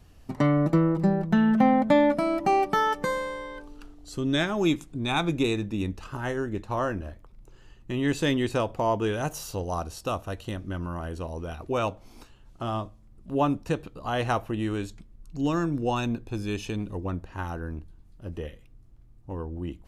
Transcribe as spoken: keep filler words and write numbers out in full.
So now we've navigated the entire guitar neck. And you're saying to yourself, probably, that's a lot of stuff. I can't memorize all that. Well, uh, one tip I have for you is learn one position or one pattern a day or a week.